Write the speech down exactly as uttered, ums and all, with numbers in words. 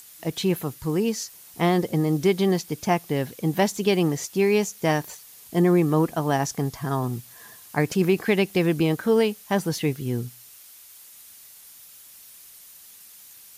a chief of police, and an indigenous detective investigating mysterious deaths in a remote Alaskan town. Our T V critic David Bianculli has this review.